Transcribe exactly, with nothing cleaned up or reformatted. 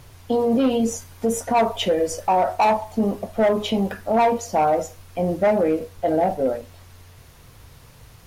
In these, the sculptures are often approaching life-size and very elaborate.